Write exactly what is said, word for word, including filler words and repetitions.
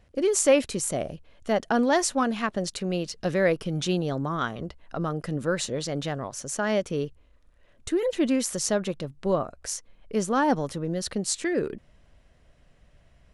It is safe to say that unless one happens to meet a very congenial mind among conversers and general society, to introduce the subject of books is liable to be misconstrued.